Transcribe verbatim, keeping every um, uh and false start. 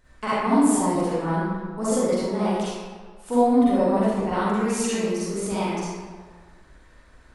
At one side of the run was a little lake, formed where one of the boundary streams would stand.